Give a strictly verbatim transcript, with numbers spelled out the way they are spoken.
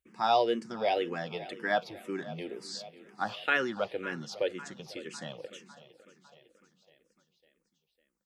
piled into the rally wagon to grab some food and noodles. I highly recommend the spicy chicken Caesar sandwich.